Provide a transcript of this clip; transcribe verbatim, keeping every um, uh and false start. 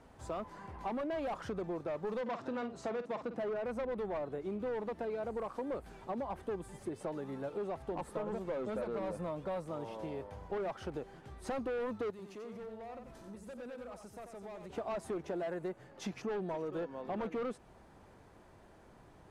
Amma nə yaxşıdır burada? Burada vaxtıyla Sovet vaxtı təyyarə zavodu vardı. İndi orada təyyarə buraxılmır, amma avtobus istehsal edirlər. Öz avtobuslarımız da öz qazla, qazla işləyir. O yaxşıdır. Sən doğru dedin ki, yollar, bizdə belə bir assosiasiya vardı ki, Asiya ölkələridir, çirkli olmalıdır. Amma görürsün,